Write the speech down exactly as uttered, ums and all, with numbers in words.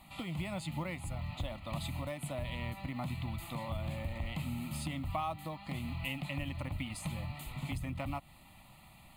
In piena sicurezza. Certo, la sicurezza è prima di tutto, eh, sia in paddock che in, e, e nelle tre piste, pista internazionale.